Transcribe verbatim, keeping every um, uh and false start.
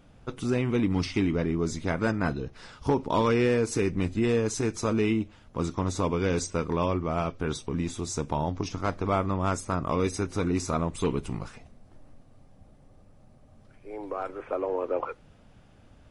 تو زمین ولی مشکلی برای بازی کردن نداره. خب آقای سید مهدی سید صالحی بازیکن سابق استقلال و پرسپولیس و سپاهان پشت خط برنامه هستن. آقای سید صالحی سلام، صبحتون بخیر. این بعد سلام آدم خد